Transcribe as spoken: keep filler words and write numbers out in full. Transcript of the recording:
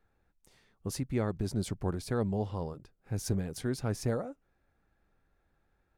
Well, C P R business reporter Sarah Mulholland has some answers. Hi, Sarah.